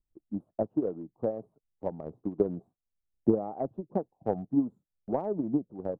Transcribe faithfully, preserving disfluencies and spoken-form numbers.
is actually a request from my students. They are actually quite confused why we need to have